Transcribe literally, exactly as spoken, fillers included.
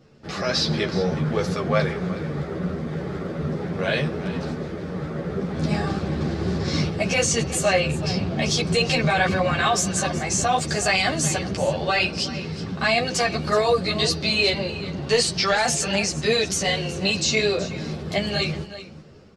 impress people with the wedding, right? Yeah. I guess it's like, I keep thinking about everyone else instead of myself, because I am simple. Like, I am the type of girl who can just be in this dress and these boots and meet you and like